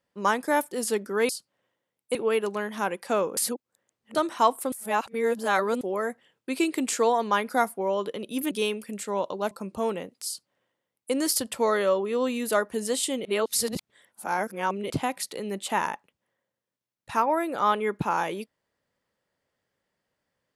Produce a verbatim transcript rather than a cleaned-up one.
Minecraft is a great way to learn how to code. So, with some help from Fahmir four, we can control a Minecraft world and even game control electric components. In this tutorial, we will use our position and text in the chat. Powering on your Pi, you